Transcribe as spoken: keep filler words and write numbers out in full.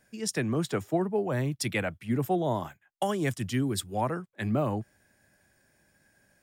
easiest and most affordable way to get a beautiful lawn. All you have to do is water and mow